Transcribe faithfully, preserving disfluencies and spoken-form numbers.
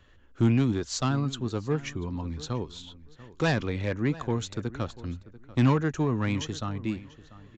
who knew that silence was a virtue among his hosts, gladly had recourse to the custom in order to arrange his I D.